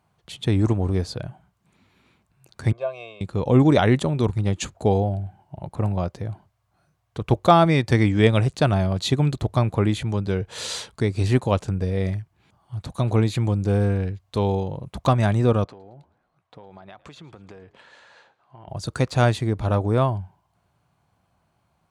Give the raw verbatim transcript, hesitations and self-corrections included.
진짜 이유를 모르겠어요. 굉장히 그 얼굴이 알 정도로 굉장히 춥고 어, 그런 것 같아요. 또 독감이 되게 유행을 했잖아요. 지금도 독감 걸리신 분들 꽤 계실 것 같은데 어, 독감 걸리신 분들 또 독감이 아니더라도 또 많이 아프신 분들 어, 어서 쾌차하시길 바라고요.